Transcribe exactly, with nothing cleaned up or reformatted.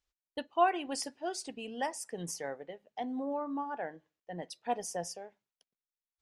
The party was supposed to be less conservative and more modern than its predecessor.